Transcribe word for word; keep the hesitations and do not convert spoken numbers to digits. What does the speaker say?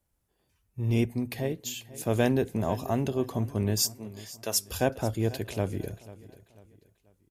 Neben Cage verwendeten auch andere Komponisten das präparierte Klavier.